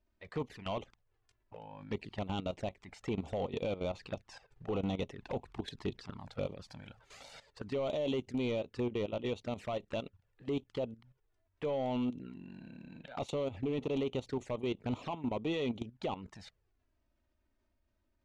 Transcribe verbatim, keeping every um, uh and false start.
cupfinal. Och mycket kan hända. Tactics Team har ju överraskat både negativt och positivt sen att över Aston Villa. Så att jag är lite mer tudelad i just den fighten. Likadan, alltså nu är inte det lika stor favorit, men Hammarby är en gigantisk